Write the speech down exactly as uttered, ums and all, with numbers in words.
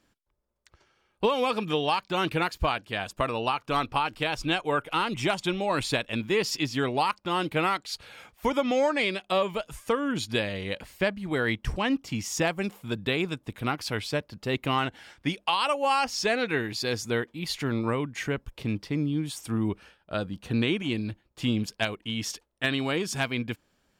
Hello and welcome to the Locked On Canucks podcast, part of the Locked On Podcast Network. I'm Justin Morissette, and this is your Locked On Canucks for the morning of Thursday, February twenty-seventh, the day that the Canucks are set to take on the Ottawa Senators as their Eastern road trip continues through uh, the Canadian teams out east. Anyways, having defeated